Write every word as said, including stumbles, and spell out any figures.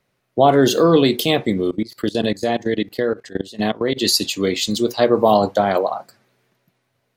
Waters' early, campy movies present exaggerated characters and outrageous situations with hyperbolic dialogue.